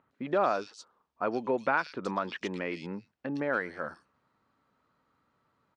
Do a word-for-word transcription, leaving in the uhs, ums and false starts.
If he does, I will go back to the Munchkin Maiden and marry her.